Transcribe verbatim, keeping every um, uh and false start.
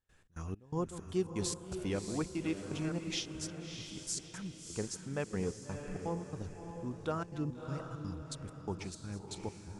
Now, Lord, forgive yourself for your wicked imaginations, if you scamp against the memory of my poor mother, who died in my arms before Josiah was born.